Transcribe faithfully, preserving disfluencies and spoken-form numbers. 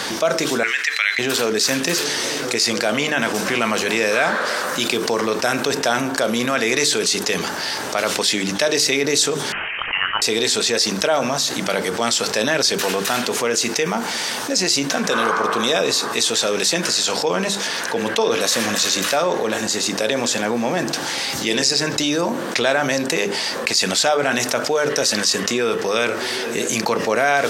particularmente para aquellos adolescentes que se encaminan a cumplir la mayoría de edad y que por lo tanto están camino al egreso del sistema. Para posibilitar ese egreso, ese egreso sea sin traumas y para que puedan sostenerse, por lo tanto, fuera del sistema, necesitan tener oportunidades, esos adolescentes, esos jóvenes, como todos las hemos necesitado o las necesitaremos en algún momento. Y en ese sentido, claramente, que se nos abran estas puertas en el sentido de poder eh, incorporar